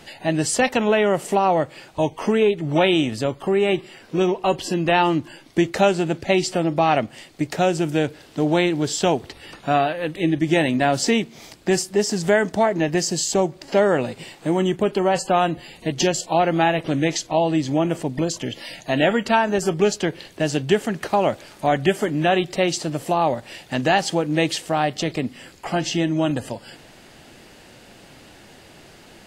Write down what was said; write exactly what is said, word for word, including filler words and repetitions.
And the second layer of flour will create waves. It'll create little ups and downs because of the paste on the bottom, because of the, the way it was soaked uh, in the beginning. Now see, this, this is very important that this is soaked thoroughly. And when you put the rest on, it just automatically makes all these wonderful blisters. And every time there's a blister, there's a different color or a different nutty taste to the flour. And that's what makes fried chicken crunchy and wonderful.